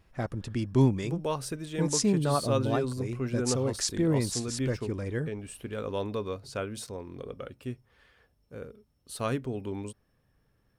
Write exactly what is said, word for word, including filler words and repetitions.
happened to be booming, Bu bahsedeceğim it bakış seemed açısı not sadece yazılım unlikely that projelerine so has değil. experienced Aslında birçok speculator endüstriyel alanda da, servis alanında da belki e, sahip olduğumuz